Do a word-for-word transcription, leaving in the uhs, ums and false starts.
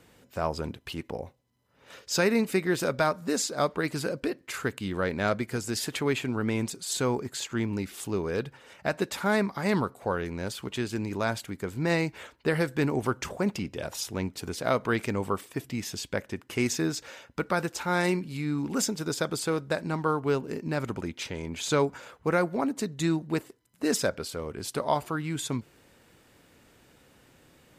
thousand people. Citing figures about this outbreak is a bit tricky right now because the situation remains so extremely fluid. At the time I am recording this, which is in the last week of May, there have been over twenty deaths linked to this outbreak and over fifty suspected cases. But by the time you listen to this episode, that number will inevitably change. So what I wanted to do with this episode is to offer you some